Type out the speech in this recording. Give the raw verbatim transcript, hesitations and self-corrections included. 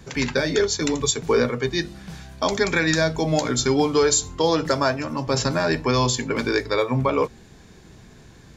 repita y el segundo se puede repetir. Aunque en realidad, como el segundo es todo el tamaño, no pasa nada y puedo simplemente declarar un valor.